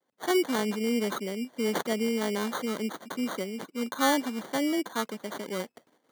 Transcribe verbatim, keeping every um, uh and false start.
Sometimes an Englishman who was studying our national institutions would call and have a friendly talk with us at work.